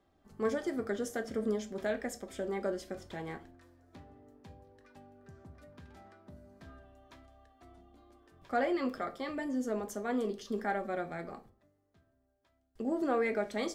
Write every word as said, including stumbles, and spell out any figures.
Możecie wykorzystać również butelkę z poprzedniego doświadczenia. Kolejnym krokiem będzie zamocowanie licznika rowerowego. Główną jego część